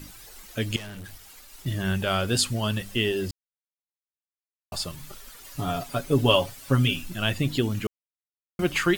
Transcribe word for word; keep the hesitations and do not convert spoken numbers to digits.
again, and uh, this one is awesome. Uh, well, for me, and I think you'll enjoy it. A treat